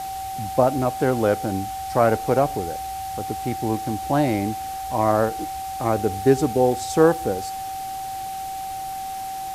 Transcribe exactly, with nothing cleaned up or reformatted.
button up their lip and try to put up with it. But the people who complain are, are the visible surface